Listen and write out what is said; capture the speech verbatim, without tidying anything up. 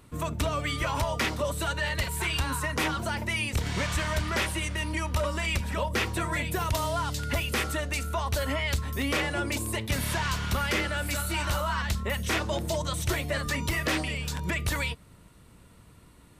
For glory or hope, closer than it seems. In times like these, richer in mercy than you believe. Oh, victory, double up, hate to these faulted hands. The enemy sick inside, my enemies see the light, and tremble for the strength that's been given me. Victory.